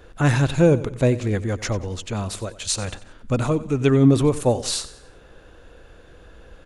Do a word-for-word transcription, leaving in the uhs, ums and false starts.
"I had heard but vaguely of your troubles," Giles Fletcher said, "but hoped that the rumours were false."